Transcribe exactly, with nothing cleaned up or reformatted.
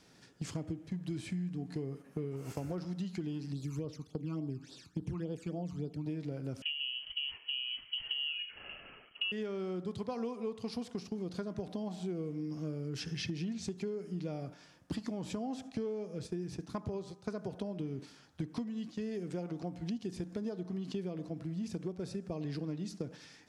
il ferait un peu de pub dessus. Donc, euh, euh, enfin, moi, je vous dis que les, les ouvrages sont très bien, mais, mais pour les références, vous attendez la... la... Et euh, d'autre part, l'autre chose que je trouve très importante euh, chez, chez Gilles, c'est qu'il a pris conscience que c'est très important de, de communiquer vers le grand public, et cette manière de communiquer vers le grand public, ça doit passer par les journalistes.